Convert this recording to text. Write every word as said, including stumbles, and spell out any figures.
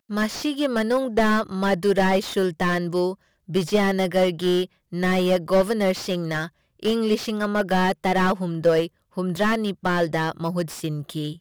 ꯃꯁꯤꯒꯤ ꯃꯅꯨꯡꯗ ꯃꯗꯨꯔꯥꯏ ꯁꯨꯜꯇꯥꯟꯕꯨ ꯕꯤꯖꯌꯅꯒꯔꯒꯤ ꯅꯥꯌꯛ ꯒꯕꯔꯅꯔꯁꯤꯡꯅ ꯏꯪ ꯂꯤꯁꯤꯡ ꯑꯃꯒ ꯇꯔꯥꯍꯨꯝꯗꯣꯢ ꯍꯨꯝꯗ꯭ꯔꯥꯅꯤꯄꯥꯜꯗ ꯃꯍꯨꯠ ꯁꯤꯟꯈꯤ꯫